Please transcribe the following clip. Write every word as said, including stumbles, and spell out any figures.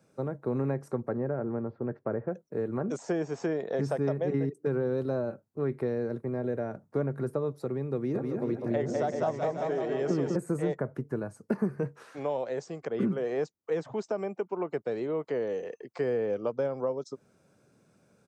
persona, con una ex compañera, al menos una expareja, el man. Sí, sí, sí, Y se, y exactamente. se revela, uy, que al final era, bueno, que le estaba absorbiendo vida, vida, o vitalidad. Exactamente, y eso Uy, es, ese es un eh, capitulazo. no, es increíble. Es, es justamente por lo que te digo que, que Love, Death and Robots